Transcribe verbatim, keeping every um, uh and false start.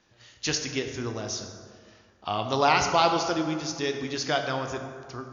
just to get through the lesson. Um, the last Bible study we just did, we just got done with it th-